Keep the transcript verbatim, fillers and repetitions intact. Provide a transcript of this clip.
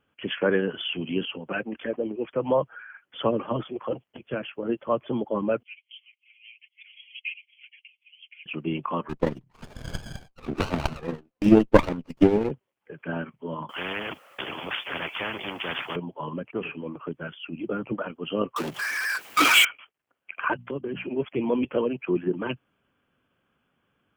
کشور سوریه صحبت میکردن، میگفتن ما سالهاست میخوایم جشنواره تئاتر مقاومت شده این کار رو داریم. بیاید با هم دیگه در واقع مشترکاً این جشنواره مقاومت رو شما میخواید در سوریه براتون برگزار کنید. حتی بهشون گفتیم ما میتوانیم تولید متن